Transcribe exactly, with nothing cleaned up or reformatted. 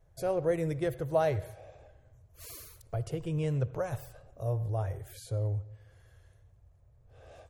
celebrating the gift of life by taking in the breath of life. So